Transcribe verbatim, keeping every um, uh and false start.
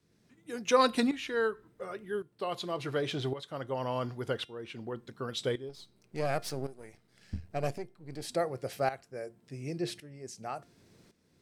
You know, John, can you share uh, your thoughts and observations of what's kind of going on with exploration, where the current state is? Yeah, absolutely. And I think we can just start with the fact that the industry is not